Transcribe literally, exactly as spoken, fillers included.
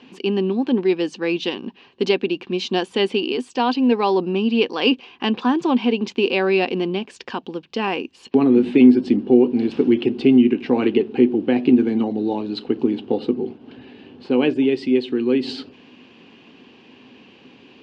in the Northern Rivers region. The Deputy Commissioner says he is starting the role immediately and plans on heading to the area in the next couple of days. One of the things that's important is that we continue to try to get people back into their normal lives as quickly as possible. So as the S E S release